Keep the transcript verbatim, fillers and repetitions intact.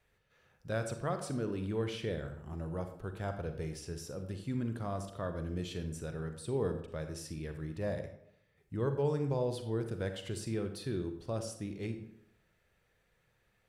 That's approximately your share on a rough per capita basis of the human-caused carbon emissions that are absorbed by the sea every day. Your bowling ball's worth of extra C O two plus the eight